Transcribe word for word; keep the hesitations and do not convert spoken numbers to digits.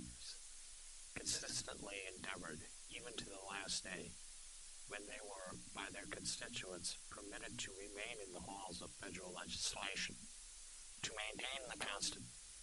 consistently endeavored, even to the last day, when they were, by their constituents, permitted to remain in the halls of federal legislation, to maintain the Constitution.